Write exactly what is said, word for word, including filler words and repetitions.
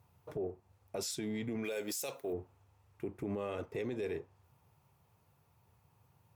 sappo a suwi ɗum laabi sappo to tuma temedere.